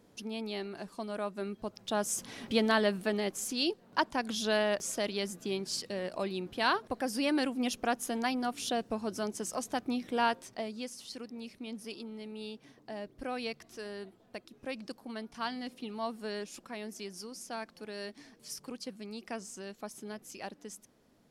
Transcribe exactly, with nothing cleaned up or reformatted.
Tchnieniem honorowym podczas Biennale w Wenecji, a także serię zdjęć Olimpia. Pokazujemy również prace najnowsze, pochodzące z ostatnich lat. Jest wśród nich między innymi projekt, taki projekt dokumentalny, filmowy Szukając Jezusa, który w skrócie wynika z fascynacji artystki